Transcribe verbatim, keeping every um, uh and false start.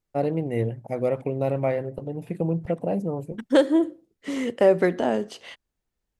Culinária mineira. Agora a culinária baiana também não fica muito pra trás, não, viu? É verdade.